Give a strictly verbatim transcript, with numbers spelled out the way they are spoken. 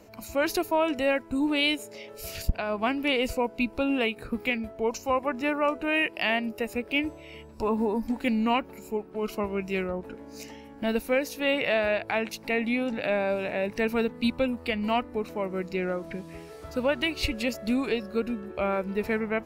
First of all, there are two ways. Uh, one way is for people like who can port forward their router, and the second who, who cannot port forward their router. Now the first way, uh, I'll tell you, uh, I'll tell for the people who cannot port forward their router. So what they should just do is go to um, their favorite web